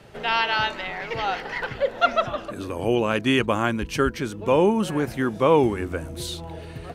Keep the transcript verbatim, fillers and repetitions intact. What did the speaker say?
Not on there, look. Is the whole idea behind the church's Bows with Your Beau events.